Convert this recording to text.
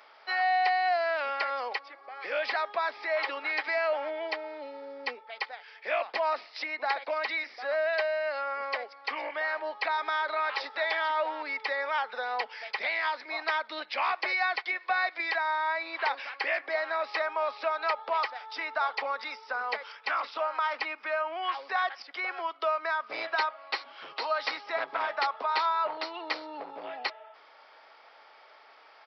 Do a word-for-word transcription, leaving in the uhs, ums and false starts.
Eu já passei do nível um, eu posso te dar condição. No mesmo camarote tem Raul e tem ladrão. Tem as minas do job e as que vai virar ainda. Bebê, não se emociona, eu posso te dar condição. Não sou mais nível um, sete que mudou minha vida. Hoje cê vai dar pra Raul.